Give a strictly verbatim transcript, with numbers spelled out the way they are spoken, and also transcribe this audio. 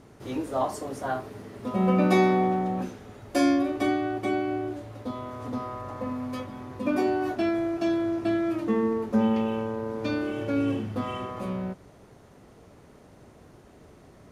tiếng gió xôn xao.